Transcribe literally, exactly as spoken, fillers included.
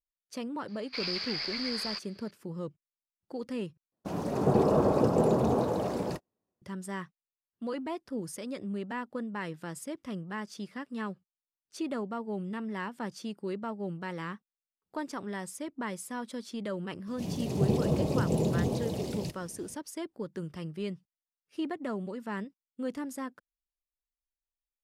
tránh mọi bẫy của đối thủ cũng như ra chiến thuật phù hợp. Cụ thể, tham gia, mỗi bet thủ sẽ nhận mười ba quân bài và xếp thành ba chi khác nhau. Chi đầu bao gồm năm lá và chi cuối bao gồm ba lá. Quan trọng là xếp bài sao cho chi đầu mạnh hơn chi cuối, bởi kết quả của ván chơi phụ thuộc vào sự sắp xếp của từng thành viên. Khi bắt đầu mỗi ván, người tham gia